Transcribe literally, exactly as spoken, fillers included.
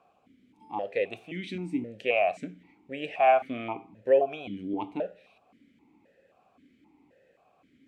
Okay, the fusions in gas, we have uh, bromine water.